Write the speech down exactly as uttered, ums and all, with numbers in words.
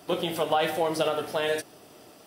looking for life forms on other planets.